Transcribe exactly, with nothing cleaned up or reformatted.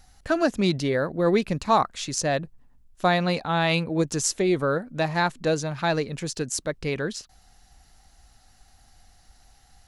"Come with me, dear, where we can talk," she said, finally eyeing with disfavor the half-dozen highly interested spectators.